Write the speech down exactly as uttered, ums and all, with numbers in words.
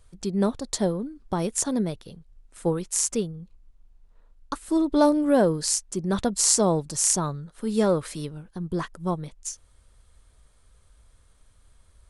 It did not atone by its honey-making for its sting. A full-blown rose did not absolve the sun for yellow fever and black vomit.